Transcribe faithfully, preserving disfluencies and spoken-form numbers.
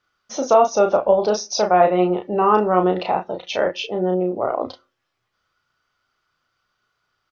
This is also the oldest surviving non-Roman Catholic church in the New World.